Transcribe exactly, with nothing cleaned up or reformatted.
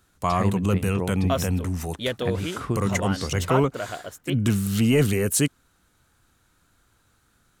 páru. Tohle byl ten, ten důvod, proč on to řekl. Dvě věci,